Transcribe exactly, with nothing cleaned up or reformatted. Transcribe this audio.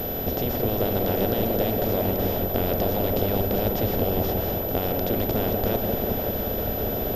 Actief wilde en een herinnering denken, dan uh, dat vond ik heel prettig. Of uh, toen ik naar bed